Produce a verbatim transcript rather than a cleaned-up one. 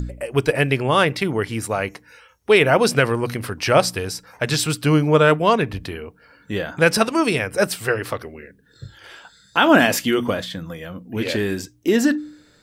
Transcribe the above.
with the ending line too, where he's like, wait, I was never looking for justice. I just was doing what I wanted to do. Yeah. And that's how the movie ends. That's very fucking weird. I want to ask you a question, Liam, which yeah. is, is it